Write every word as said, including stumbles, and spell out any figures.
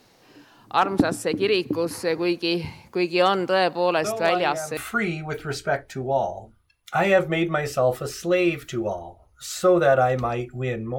armsasse kirikusse, kuigi, kuigi on tõepoolest väljasse. I am free with respect to all. I have made myself a slave to all, so that I might win more.